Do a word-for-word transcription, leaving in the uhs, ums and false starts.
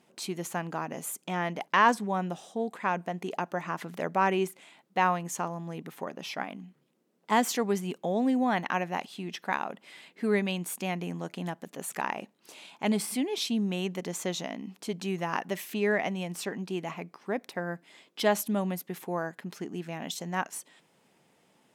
to the sun goddess. And as one, the whole crowd bent the upper half of their bodies, bowing solemnly before the shrine. Esther was the only one out of that huge crowd who remained standing looking up at the sky. And as soon as she made the decision to do that, the fear and the uncertainty that had gripped her just moments before completely vanished. And that's